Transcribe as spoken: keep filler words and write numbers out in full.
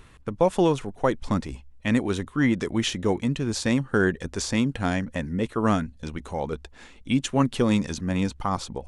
The buffaloes were quite plenty, and it was agreed that we should go into the same herd at the same time and make a run, as we called it, each one killing as many as possible.